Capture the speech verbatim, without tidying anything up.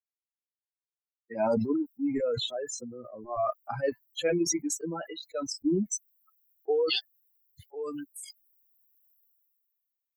Ja, Bundesliga ist scheiße, ne? Aber halt Champions League ist immer echt ganz gut. Und, und